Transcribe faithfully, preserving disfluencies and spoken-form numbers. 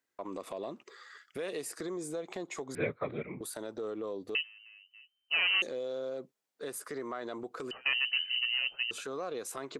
falan. Ve eskrim izlerken çok zevk alıyorum. Bu sene de öyle oldu. Ee, eskrim aynen bu kılıçıyorlar ya sanki